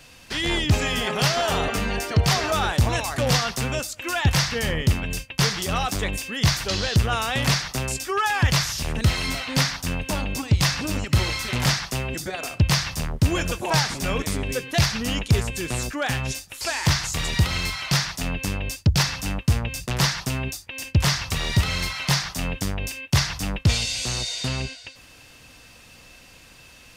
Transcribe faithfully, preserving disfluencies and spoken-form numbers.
Easy, huh? Alright, let's go on to the scratch game. When the objects reach the red line, scratch! And don't please do your bullshit. You better. With the fast notes, the technique is to scratch fast.